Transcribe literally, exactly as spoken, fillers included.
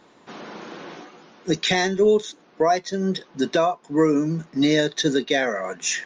The candles brightened the dark room near to the garage.